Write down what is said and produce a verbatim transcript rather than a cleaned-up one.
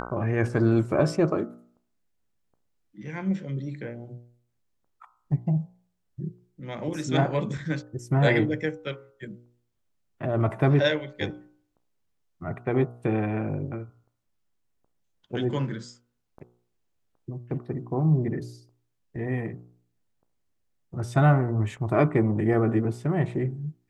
اه هي في ال... في آسيا طيب. يا عم في أمريكا يا عم. معقول اسمها اسمها برضه. اسمها أجيب ايه؟ لك أكتر من كده. آه مكتبة. حاول كده. مكتبة آه مكتبة الكونجرس. مكتبة الكونجرس. ايه؟ بس انا مش متأكد من الإجابة دي، بس ماشي.